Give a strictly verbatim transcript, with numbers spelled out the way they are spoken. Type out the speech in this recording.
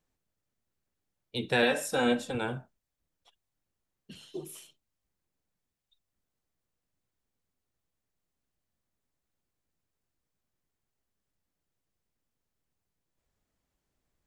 Interessante, né?